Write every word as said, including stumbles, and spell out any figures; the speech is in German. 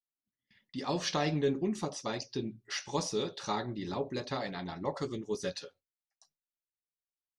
Die aufsteigenden, unverzweigten Sprosse tragen die Laubblätter in einer lockeren Rosette.